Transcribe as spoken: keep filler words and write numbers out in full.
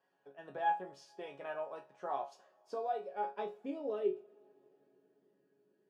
and the bathrooms stink, and I don't like the troughs. So, like, I feel like